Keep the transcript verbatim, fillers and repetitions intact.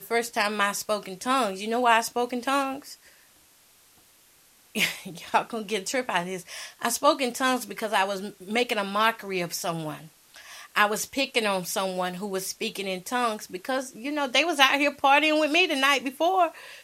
First time I spoke in tongues. You know why I spoke in tongues? Y'all gonna get a trip out of this. I spoke in tongues because I was making a mockery of someone. I was picking on someone who was speaking in tongues because, you know, they was out here partying with me the night before.